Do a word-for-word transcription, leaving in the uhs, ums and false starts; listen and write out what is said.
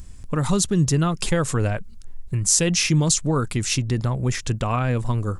But her husband did not care for that, and said she must work if she did not wish to die of hunger.